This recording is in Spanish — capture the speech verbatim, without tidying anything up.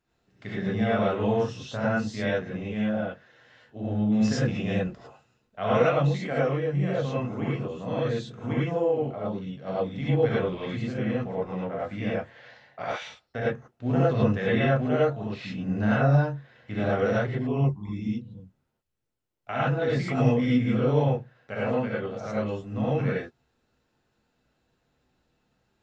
que tenía valor, sustancia, tenía un sentimiento. Ahora la música de hoy en día son ruidos, ¿no? Es ruido auditivo, pero lo dijiste bien, pornografía. Ah, pura tontería, pura cochinada, y la verdad que puro ruidito. Ándale, sí, como, y, y luego, perdón, pero hasta los nombres.